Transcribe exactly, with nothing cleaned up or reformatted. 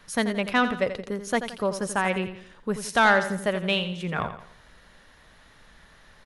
send an account of it to the Psychical Society with stars instead of names, you know.